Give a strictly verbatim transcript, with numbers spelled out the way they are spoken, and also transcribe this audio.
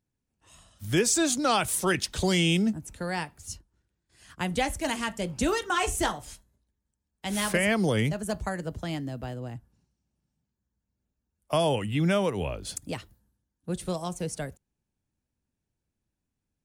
This is not fridge clean. That's correct. I'm just going to have to do it myself. And that Family. Was, that was a part of the plan, though, by the way. Oh, you know it was. Yeah, which will also start.